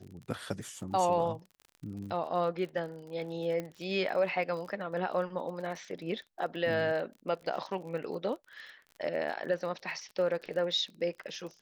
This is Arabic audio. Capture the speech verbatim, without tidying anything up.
وتدخّلي الشمس بقى. آه، إمم. آه، آه جدًا، يعني دي أول حاجة ممكن أعملها أول ما أقوم من على السرير قبل إمم. ما أبدأ أخرج من الأوضة، آآ لازم أفتح الستارة كده والشباك أشوف